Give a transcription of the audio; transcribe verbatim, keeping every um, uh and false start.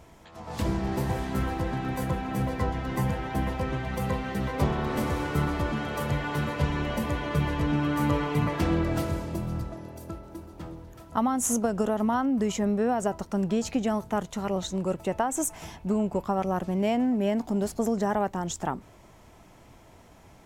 Амансызбы көрөрман, дүйшөмбү Азаттыктын кечки жаңылыктар чыгарылышын көрүп жатасыз. Бүгүнкү кабарлар менен мен Кундуз Кызылжарова тааныштырам.